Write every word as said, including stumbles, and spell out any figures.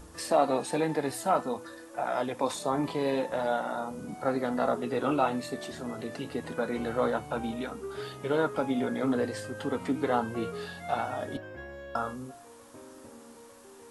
Se l'è interessato, eh, le posso anche eh, praticamente andare a vedere online se ci sono dei ticket per il Royal Pavilion. Il Royal Pavilion è una delle strutture più grandi eh, in, um,